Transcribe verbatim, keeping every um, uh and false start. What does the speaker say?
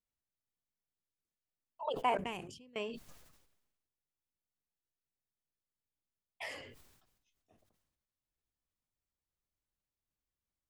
เหมือนแต่แต่ใช่ไหม